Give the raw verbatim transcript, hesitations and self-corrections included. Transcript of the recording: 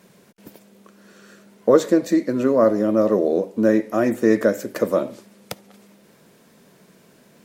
Oes gen ti unrhyw arian ar ôl, neu ai fe gaeth y cyfan?